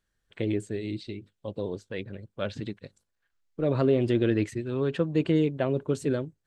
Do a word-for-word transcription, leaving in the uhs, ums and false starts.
আটকে গেছে এই সেই কত অবস্থা এখানে ভার্সিটিতে। পুরো ভালোই এনজয় করে দেখছি, তো ওইসব দেখে ডাউনলোড করছিলাম।